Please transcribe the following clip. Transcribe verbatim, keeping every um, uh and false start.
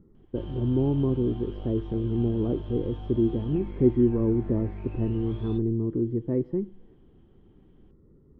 But the more models it's facing, the more likely it is to do damage, because you roll dice depending on how many models you're facing.